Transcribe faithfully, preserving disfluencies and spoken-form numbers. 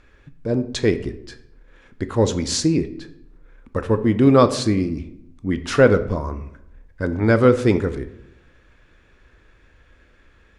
then take it, because we see it, but what we do not see, we tread upon and never think of it.